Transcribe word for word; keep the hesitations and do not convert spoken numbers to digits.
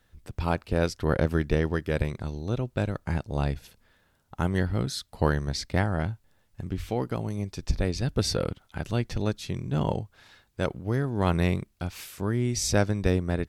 the podcast where every day we're getting a little better at life. I'm your host, Corey Mascara, and before going into today's episode, I'd like to let you know that we're running a free seven-day meditation